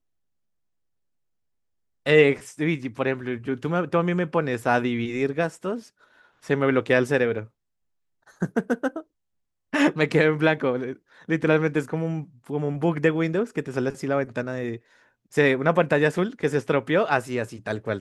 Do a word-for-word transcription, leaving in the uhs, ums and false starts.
Eh, sí, por ejemplo, yo- tú, me- tú a mí me pones a dividir gastos, se me bloquea el cerebro. Me quedo en blanco. li- Literalmente es como un, como un bug de Windows que te sale así la ventana de... se- una pantalla azul que se estropeó, así, así, tal cual.